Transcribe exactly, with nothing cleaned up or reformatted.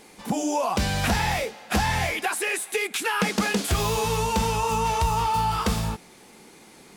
Pur, hey, hey, das ist die Kneipentour.